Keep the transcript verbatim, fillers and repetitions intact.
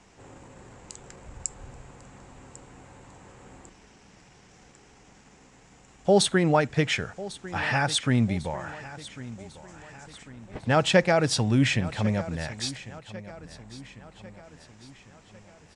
Whole screen white picture, a half screen V-bar. Now check out its solution coming up next.